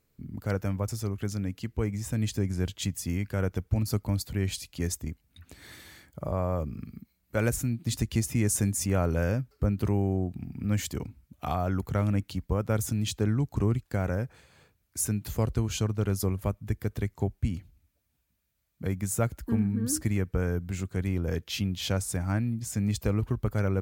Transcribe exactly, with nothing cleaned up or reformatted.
care te învață să lucrezi în echipă, există niște exerciții care te pun să construiești chestii. Uh, alea sunt niște chestii esențiale pentru, nu știu, a lucra în echipă, dar sunt niște lucruri care sunt foarte ușor de rezolvat de către copii. Exact cum mm-hmm. scrie pe jucăriile cinci șase ani, sunt niște lucruri pe care le